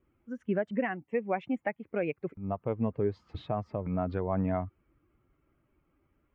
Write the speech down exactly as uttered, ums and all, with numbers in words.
uzyskiwać granty właśnie z takich projektów. Na pewno to jest szansa na działania